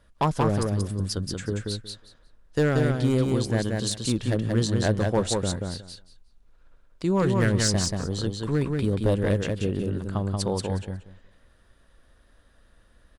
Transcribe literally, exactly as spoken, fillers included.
authorized the movements of the troops. Their idea was that a dispute had arisen at the Horse Guards. The ordinary sapper is a great deal better educated than the common soldier.